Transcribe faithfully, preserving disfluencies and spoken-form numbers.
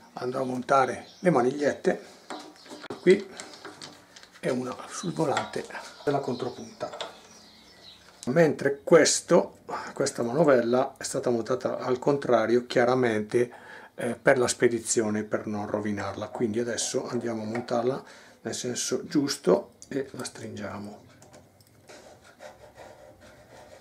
andrò a montare le manigliette qui e una sul volante della contropunta, mentre questo, questa manovella è stata montata al contrario, chiaramente eh, per la spedizione, per non rovinarla. Quindi adesso andiamo a montarla nel senso giusto e la stringiamo.